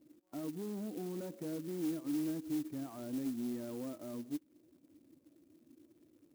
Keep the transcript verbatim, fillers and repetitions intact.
أبوء لك بنعمتك علي وأبوء